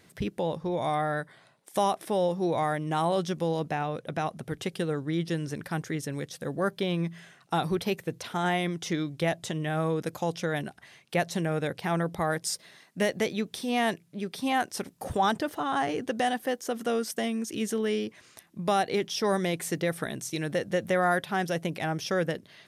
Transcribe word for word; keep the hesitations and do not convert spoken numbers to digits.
people who are thoughtful, who are knowledgeable about, about the particular regions and countries in which they're working, uh, who take the time to get to know the culture and get to know their counterparts, that that you can't you can't sort of quantify the benefits of those things easily, but it sure makes a difference. You know, that, that there are times I think, and I'm sure that